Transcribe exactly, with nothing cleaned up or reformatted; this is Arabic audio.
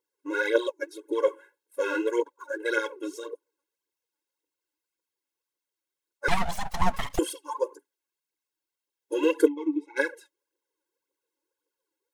ما يلا حجز كورة فنروح نلعب بالظبط. أنا بالظبط مع تشوف صحابك، وممكن برضه ساعات